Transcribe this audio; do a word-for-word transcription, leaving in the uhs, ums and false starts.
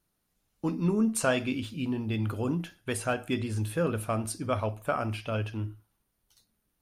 Und nun zeige ich Ihnen den Grund, weshalb wir diesen Firlefanz überhaupt veranstalten.